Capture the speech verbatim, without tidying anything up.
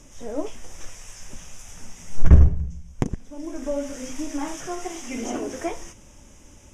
Zo. Mijn moederboter is niet mijn schoot, dat is jullie schoot, oké? Okay?